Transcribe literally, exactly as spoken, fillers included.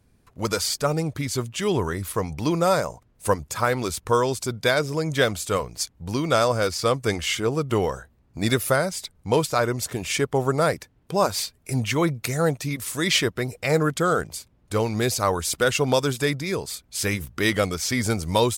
with a stunning piece of jewelry from Blue Nile. From timeless pearls to dazzling gemstones, Blue Nile has something she'll adore. Need it fast? Most items can ship overnight. Plus, enjoy guaranteed free shipping and returns. Don't miss our special Mother's Day deals. Save big on the season's most